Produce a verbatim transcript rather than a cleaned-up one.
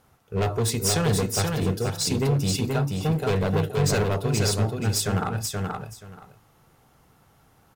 La posizione, la posizione del partito, partito si identifica, si identifica con quella del conservatorismo nazionale. nazionale.